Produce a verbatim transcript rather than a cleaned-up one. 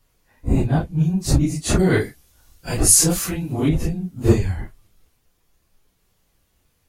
and did not mean to be deterred by the suffering waiting there.